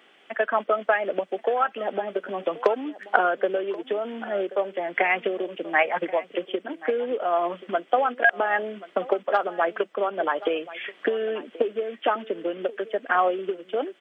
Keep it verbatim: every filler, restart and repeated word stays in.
cái không plong tay là một phố cốt là bằng từ không tổng cúng từ lời dụ chốn hay phong trào ca châu rung chừng này thì bọn cái chuyện nó cứ mình toan các ban tổng cúng đã làm bài cực con là lại gì cứ tự nhiên trong chừng vườn lực chất ao dụ chốn